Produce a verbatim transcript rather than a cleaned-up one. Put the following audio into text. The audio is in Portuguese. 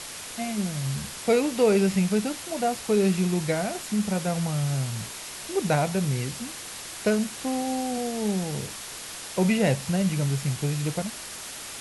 É, foi os dois, assim, foi tanto mudar as coisas de lugar, assim, pra dar uma mudada mesmo, tanto objetos, né, digamos assim, coisas de decoração.